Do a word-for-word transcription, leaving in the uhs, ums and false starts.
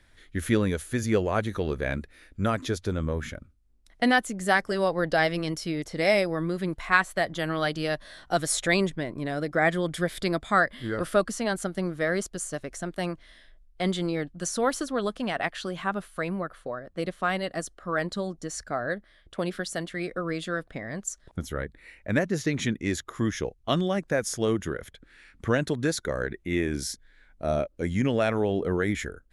You're feeling a physiological event, not just an emotion. And that's exactly what we're diving into today. We're moving past that general idea of estrangement, you know, the gradual drifting apart. Yeah. We're focusing on something very specific, something engineered. The sources we're looking at actually have a framework for it. They define it as parental discard, twenty-first century erasure of parents. That's right. And that distinction is crucial. Unlike that slow drift, parental discard is uh, a unilateral erasure.